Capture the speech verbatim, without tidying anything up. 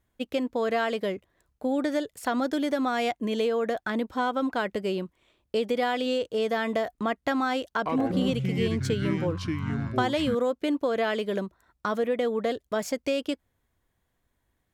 American പോരാളികൾ കൂടുതൽ സമതുലിതമായ നിലയോട് അനുഭാവം കാട്ടുകയും എതിരാളിയെ ഏതാണ്ട് മട്ടമായി അഭിമുഖീകരിക്കുകയും ചെയ്യുമ്പോൾ, പല യൂറോപ്യൻ പോരാളികളും അവരുടെ ഉടൽ വശത്തേക്ക്